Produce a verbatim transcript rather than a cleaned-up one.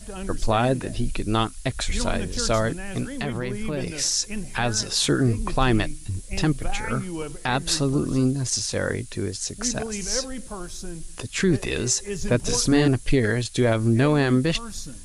replied that he could not exercise this art in every place, as a certain climate and temperature absolutely necessary to its success. The truth is that this man appears to have no ambition